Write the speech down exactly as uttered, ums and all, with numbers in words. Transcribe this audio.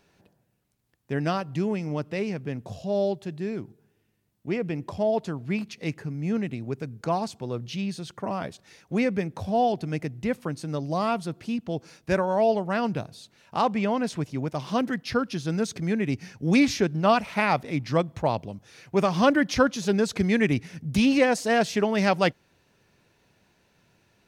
They're not doing what they have been called to do. We have been called to reach a community with the gospel of Jesus Christ. We have been called to make a difference in the lives of people that are all around us. I'll be honest with you, with a hundred churches in this community, we should not have a drug problem. With a hundred churches in this community, D S S should only have like